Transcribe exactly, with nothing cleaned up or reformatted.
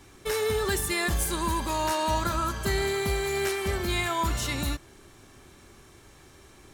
Сердцу город.